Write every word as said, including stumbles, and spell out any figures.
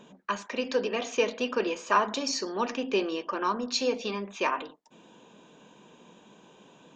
Ha scritto diversi articoli e saggi su molti temi economici e finanziari.